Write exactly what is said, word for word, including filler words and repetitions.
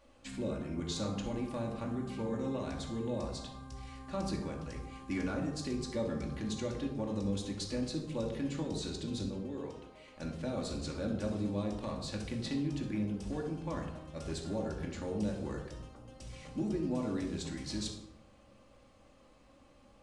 flood in which some twenty-five hundred Florida lives were lost. Consequently, the United States government constructed one of the most extensive flood control systems in the world, and thousands of M W I pumps have continued to be an important part of this water control network. Moving Water Industries is